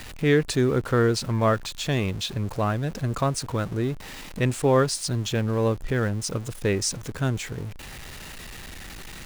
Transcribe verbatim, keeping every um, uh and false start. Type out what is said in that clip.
Here too occurs a marked change in climate and consequently in forests and general appearance of the face of the country.